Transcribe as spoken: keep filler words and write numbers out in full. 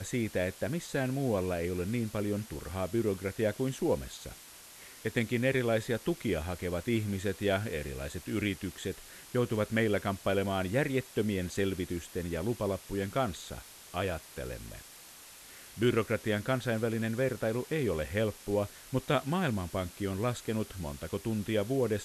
siitä, että missään muualla ei ole niin paljon turhaa byrokratiaa kuin Suomessa. Etenkin erilaisia tukia hakevat ihmiset ja erilaiset yritykset joutuvat meillä kamppailemaan järjettömien selvitysten ja lupalappujen kanssa, ajattelemme. Byrokratian kansainvälinen vertailu ei ole helppoa, mutta Maailmanpankki on laskenut, montako tuntia vuodessa